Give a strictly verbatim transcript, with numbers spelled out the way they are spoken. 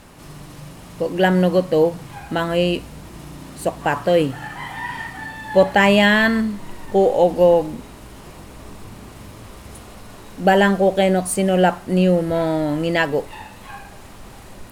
Glamnogoto mangi sok patoy. Potayan ko ogog balang ko kenok sinulap niyo mo nginago.